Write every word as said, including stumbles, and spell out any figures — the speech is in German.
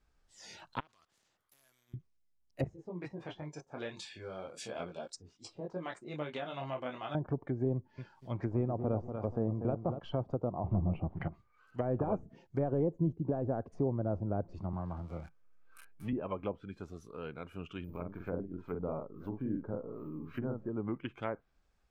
Aber ähm, es ist so ein bisschen verschenktes Talent für, für R B Leipzig. Ich hätte Max Eberl gerne nochmal bei einem anderen Club gesehen und gesehen, ob er das, was er in Gladbach geschafft hat, dann auch nochmal schaffen kann. Weil das wäre jetzt nicht die gleiche Aktion, wenn er es in Leipzig nochmal machen soll. Nee, aber glaubst du nicht, dass das äh, in Anführungsstrichen brandgefährlich ist, wenn da so viel äh, finanzielle Möglichkeiten